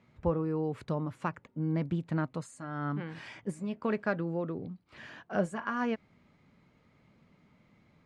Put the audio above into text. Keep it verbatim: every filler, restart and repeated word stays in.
podporuju v tom fakt nebýt na to sám. Hmm. Z několika důvodů. Za A je